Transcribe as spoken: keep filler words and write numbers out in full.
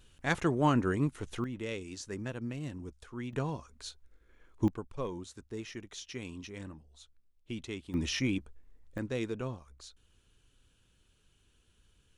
After wandering for three days, they met a man with three dogs, who proposed that they should exchange animals, he taking the sheep and they the dogs.